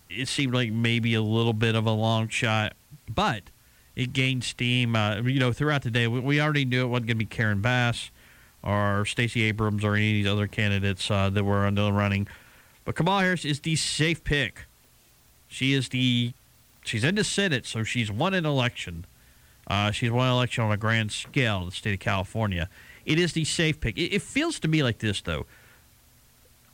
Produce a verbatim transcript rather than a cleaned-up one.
it seemed like maybe a little bit of a long shot, but it gained steam. Uh, you know, throughout the day, we, we already knew it wasn't going to be Karen Bass or Stacey Abrams or any of these other candidates uh, that were under the running. But Kamala Harris is the safe pick. She is the, she's in the Senate, so she's won an election. Uh, she's won an election on a grand scale in the state of California. It is the safe pick. It, it feels to me like this, though.